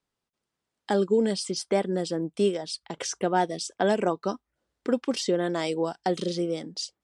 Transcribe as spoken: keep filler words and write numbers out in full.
Algunes cisternes antigues excavades a la roca proporcionen aigua als residents.